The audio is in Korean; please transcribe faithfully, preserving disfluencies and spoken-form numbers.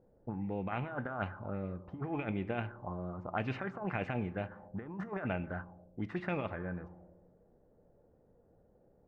어 뭐 망하다, 어 비호감이다, 어 아주 설상가상이다, 냄새가 난다. 이 추천과 관련해서.